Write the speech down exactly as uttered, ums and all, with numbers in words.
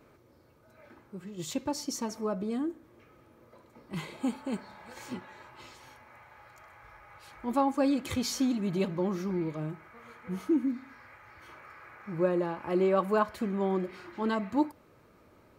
Je ne sais pas si ça se voit bien. On va envoyer Chrissy lui dire bonjour. Voilà, allez, au revoir tout le monde. On a beaucoup...